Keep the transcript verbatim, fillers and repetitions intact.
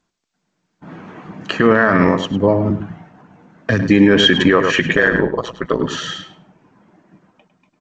Keohane was born at the University of Chicago Hospitals.